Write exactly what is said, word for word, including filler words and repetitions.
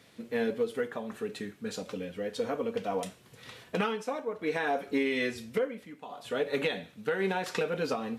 it was very common for it to mess up the lens, right? So have a look at that one. And now inside what we have is very few parts, right? Again, very nice, clever design.